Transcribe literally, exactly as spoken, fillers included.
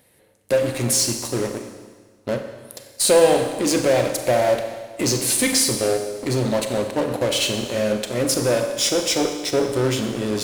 that you can see clearly, right? So is it bad? It's bad. Is it fixable? Is a much more important question. And to answer that, short, short, short version is